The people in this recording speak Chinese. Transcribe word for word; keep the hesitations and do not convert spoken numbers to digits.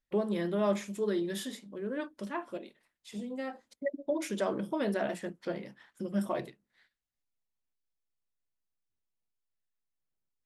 多年都要去做的一个事情，我觉得就不太合理。其实应该先通识教育，后面再来选专业，可能会好一点。